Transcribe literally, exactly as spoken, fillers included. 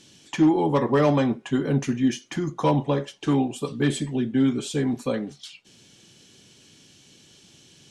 too overwhelming to introduce two complex tools that basically do the same thing.